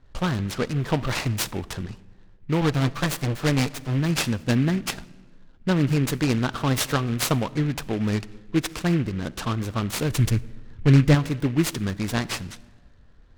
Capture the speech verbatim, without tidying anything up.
Plans were incomprehensible to me, nor had I pressed him for any explanation of their nature, knowing him to be in that high-strung and somewhat irritable mood which claimed him at times of uncertainty, when he doubted the wisdom of his actions.